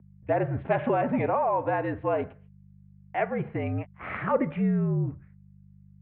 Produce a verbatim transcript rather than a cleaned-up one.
that isn't specializing at all. That is like everything. How did you